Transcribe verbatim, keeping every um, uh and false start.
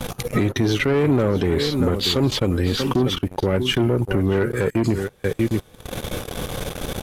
It is rare nowadays, but some Sundays schools require children to wear a uniform.